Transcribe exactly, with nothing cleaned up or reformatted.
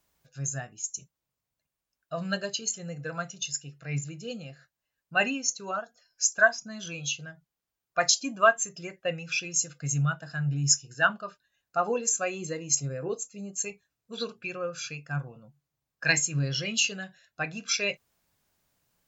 зависти. В многочисленных драматических произведениях Мария Стюарт – страстная женщина, почти двадцать лет томившаяся в казематах английских замков по воле своей завистливой родственницы, узурпировавшей корону. Красивая женщина, погибшая